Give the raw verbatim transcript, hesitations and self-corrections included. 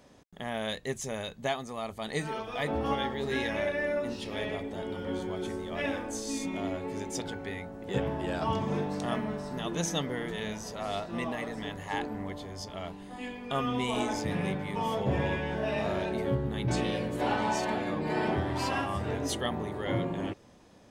Uh, it's a that one's a lot of fun. It, I, what I really uh, enjoy about that number is watching the audience because uh, it's such a big yeah yeah. Um, now this number is uh, Midnight in Manhattan, which is uh, amazingly beautiful, uh, you know, nineteen forties style song that Scrumbly wrote. Uh,